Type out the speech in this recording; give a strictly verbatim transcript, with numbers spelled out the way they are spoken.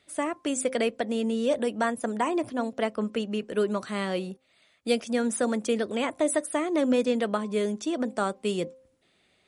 សារពីសេចក្តីពិតនានាដោយបានសម្ដែងនៅក្នុងព្រះគម្ពីរប៊ីបរួចមកហើយយើងខ្ញុំសូមអញ្ជើញលោកអ្នកទៅសិក្សានៅមេរៀនរបស់យើងជាបន្តទៀត